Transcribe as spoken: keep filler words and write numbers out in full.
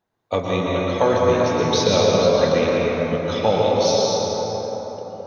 of the McCarthys themselves are the McCulloughs.